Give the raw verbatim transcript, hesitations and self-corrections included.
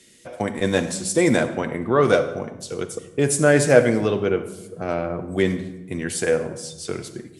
point and then sustain that point and grow that point. So it's it's nice having a little bit of uh, wind in your sails, so to speak.